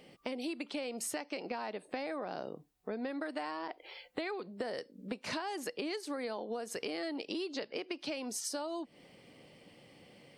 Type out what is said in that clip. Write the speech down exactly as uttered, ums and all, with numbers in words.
and he became second guy to Pharaoh. Remember that? There, the because Israel was in Egypt, it became so